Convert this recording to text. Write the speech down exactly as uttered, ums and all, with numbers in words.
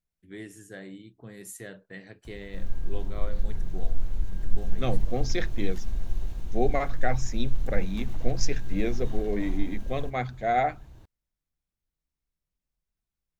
vezes aí conhecer a terra, que é, o local é muito bom, muito bom Não, mesmo. com certeza. Vou marcar sim para ir, com certeza. Vou, e, e quando marcar,